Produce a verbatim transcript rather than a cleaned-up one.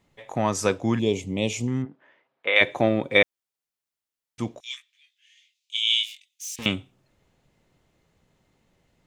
Com as agulhas mesmo, é com é do cu- sim.